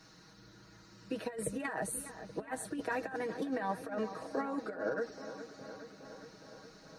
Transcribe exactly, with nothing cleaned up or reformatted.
Because yes, last week I got an email from Kroger